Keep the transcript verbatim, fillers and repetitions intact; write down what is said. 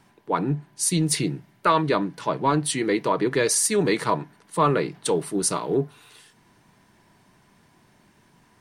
揾先前擔任台灣駐美代表嘅蕭美琴返嚟做副手。